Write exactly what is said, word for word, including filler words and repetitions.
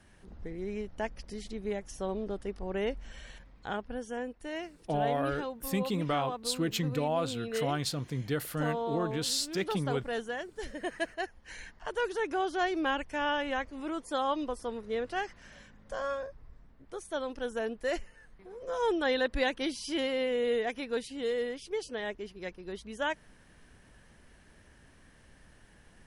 tak tyžlivý, jak som do tej pory. Are thinking about switching D A Ws or trying something different or just sticking with... A do Grzegorza i Marka, jak wrócą, bo są w Niemczech, to dostaną prezenty. No, najlepiej jakieś, jakiegoś śmieszne, jakieś, jakiegoś lizaka.